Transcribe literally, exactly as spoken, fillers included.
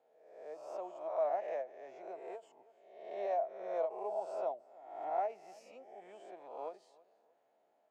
de Saúde do Pará, é, é gigantesco, e é a primeira promoção de mais de cinco mil servidores